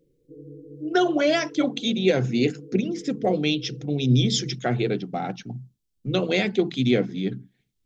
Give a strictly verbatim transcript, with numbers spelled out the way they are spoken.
Não é a que eu queria ver, principalmente para um início de carreira de Batman. Não é a que eu queria ver.